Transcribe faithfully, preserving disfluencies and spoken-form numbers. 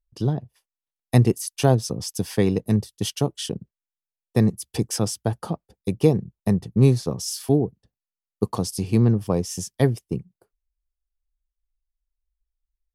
life, and it drives us to failure and destruction. Then it picks us back up again and moves us forward, because the human voice is everything.